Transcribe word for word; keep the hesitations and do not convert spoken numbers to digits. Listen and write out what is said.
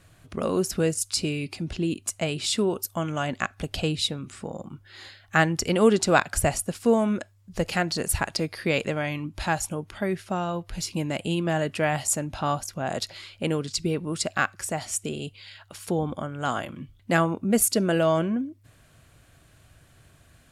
roles was to complete a short online application form. And in order to access the form, the candidates had to create their own personal profile, putting in their email address and password in order to be able to access the form online. Now, Mister Malone